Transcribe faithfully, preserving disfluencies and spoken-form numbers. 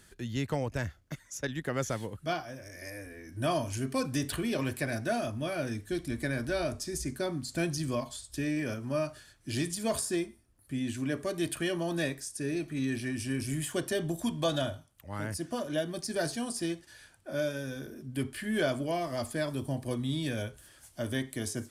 Il est content. Salut, comment ça va? Ben, euh, non, je veux pas détruire le Canada. Moi, écoute, le Canada, tu sais, c'est comme, c'est un divorce. Tu sais, euh, moi, j'ai divorcé, puis je voulais pas détruire mon ex, tu sais, puis je, je, je lui souhaitais beaucoup de bonheur. Ouais. C'est pas, la motivation, c'est euh, de plus avoir à faire de compromis euh, avec cette